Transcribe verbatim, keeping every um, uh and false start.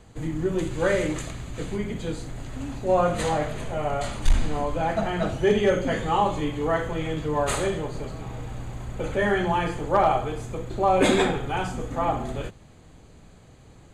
It'd be really great if we could just plug like uh, you know that kind of video technology directly into our visual system. But therein lies the rub. It's the plug in. That's the problem.